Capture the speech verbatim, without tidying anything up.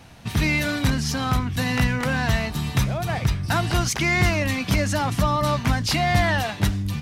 Feeling that something ain't right. No, I'm so scared in case I fall off my chair.